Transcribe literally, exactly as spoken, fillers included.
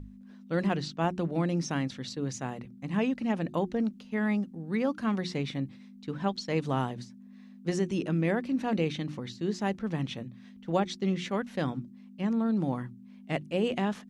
Learn how to spot the warning signs for suicide and how you can have an open, caring, real conversation to help save lives. Visit the American Foundation for Suicide Prevention to watch the new short film and learn more at A F